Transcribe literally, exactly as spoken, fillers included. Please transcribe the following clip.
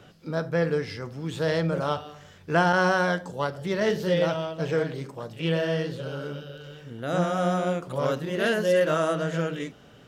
Ma belle, je vous aime là, la croix de Villers est là, la jolie croix de Villers. La croix de Villers est là, la jolie